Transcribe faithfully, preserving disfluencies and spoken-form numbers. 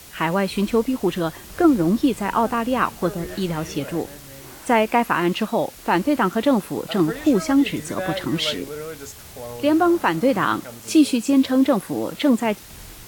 海外寻求庇护者更容易在澳大利亚获得医疗协助。在该法案之后，反对党和政府正互相指责不诚实。联邦反对党继续坚称政府正在